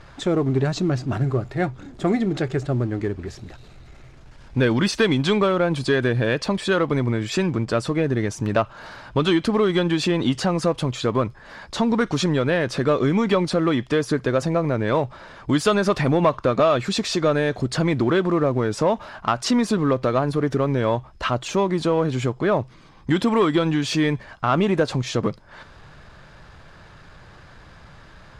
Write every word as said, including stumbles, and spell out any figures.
여러분들이 하신 말씀 많은 것 같아요. 정의진 문자캐스터 한번 연결해 보겠습니다. 네, 우리 시대 민중가요라는 주제에 대해 청취자 여러분이 보내주신 문자 소개해드리겠습니다. 먼저 유튜브로 의견 주신 이창섭 청취자분. 천구백구십 년에 제가 의무경찰로 입대했을 때가 생각나네요. 울산에서 데모 막다가 휴식 시간에 고참이 노래 부르라고 해서 아침 이슬 불렀다가 한 소리 들었네요. 다 추억이죠 해주셨고요. 유튜브로 의견 주신 아밀이다 청취자분.